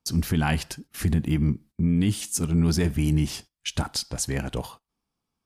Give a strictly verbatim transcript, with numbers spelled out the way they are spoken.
und vielleicht findet eben nichts oder nur sehr wenig statt. Das wäre doch